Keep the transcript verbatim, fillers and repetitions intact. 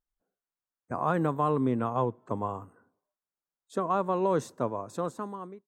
ja aina valmiina auttamaan. Se on aivan loistavaa. Se on sama mitä.